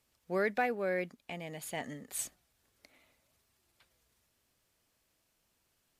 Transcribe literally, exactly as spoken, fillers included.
word by word and in a sentence.